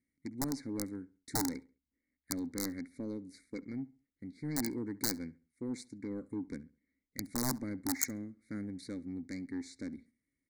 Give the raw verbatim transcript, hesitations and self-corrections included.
It was, however, too late. Albert had followed the footman, and hearing the order given, forced the door open, and followed by Beauchamp, found himself in the banker's study.